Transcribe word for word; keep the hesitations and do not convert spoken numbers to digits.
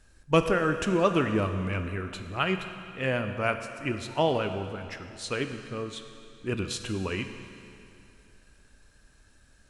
But there are two other young men here tonight, and that is all I will venture to say because it is too late.